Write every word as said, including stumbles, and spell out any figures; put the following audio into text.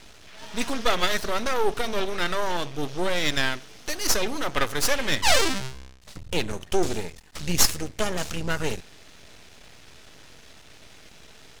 Disculpa, maestro, andaba buscando alguna notebook buena. ¿Tenés alguna para ofrecerme? En octubre, disfruta la primavera.